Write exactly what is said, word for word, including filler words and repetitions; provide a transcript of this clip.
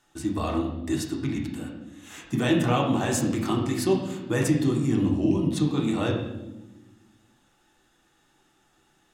Sie waren desto beliebter. Die Weintrauben heißen bekanntlich so, weil sie durch ihren hohen Zuckergehalt